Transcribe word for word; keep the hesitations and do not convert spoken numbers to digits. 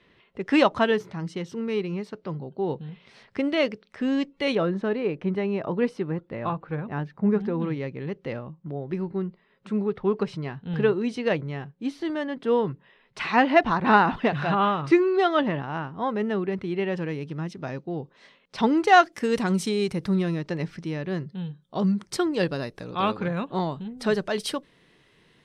그 역할을 당시에 숭메이링이 했었던 거고 음. 근데 그때 연설이 굉장히 어그레시브했대요. 아 그래요? 아주 공격적으로 음. 이야기를 했대요. 뭐 미국은 중국을 도울 것이냐 음. 그런 의지가 있냐 있으면은 좀 잘 해봐라. 약간 아. 증명을 해라. 어 맨날 우리한테 이래라 저래라 얘기만 하지 말고 정작 그 당시 대통령이었던 에프디알은 음. 엄청 열받아 있다고 그러더라고요. 아 그래요? 어, 음. 저 여자 빨리 치워.